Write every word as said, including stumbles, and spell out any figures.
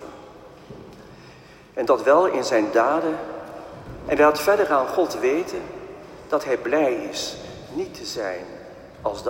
En dat wel in zijn daden. En laat verder aan God weten dat hij blij is niet te zijn als de